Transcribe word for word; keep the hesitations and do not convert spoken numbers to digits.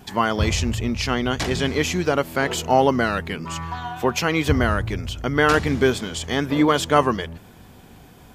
Violations in China is an issue that affects all Americans. For Chinese Americans, American business, and the U S government,